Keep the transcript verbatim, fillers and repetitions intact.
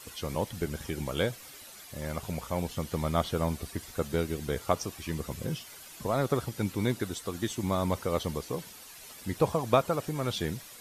שונות במחיר מלא. אנחנו מכרנו שם את המנה שלנו, את הפיפטיקת ברגר ב-אחת עשרה תשעים וחמש. כבר אני נותן לכם את הנתונים כדי שתרגישו מה, מה קרה שם בסוף. מתוך ארבעת אלפים אנשים,